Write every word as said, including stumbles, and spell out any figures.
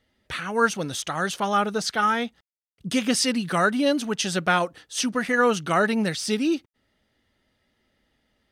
powers when the stars fall out of the sky. Giga City Guardians, which is about superheroes guarding their city.